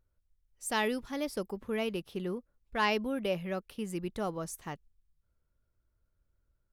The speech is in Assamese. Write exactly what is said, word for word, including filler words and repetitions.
চাৰিওফালে চকু ফুৰাই দেখিলোঁ প্ৰায়বোৰ দেহৰক্ষী জীৱিত অৱস্থাত